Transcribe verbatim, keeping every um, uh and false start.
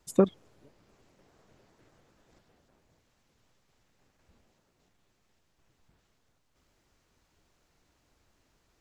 مستر.